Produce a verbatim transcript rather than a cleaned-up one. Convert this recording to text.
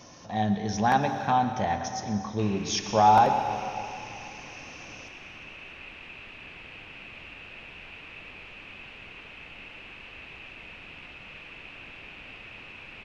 And Islamic contexts include scribe,